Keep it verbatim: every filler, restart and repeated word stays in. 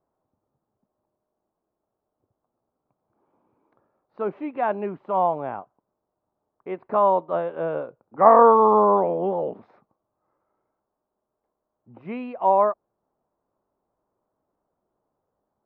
So she got a new song out. It's called uh, uh, Girls. G R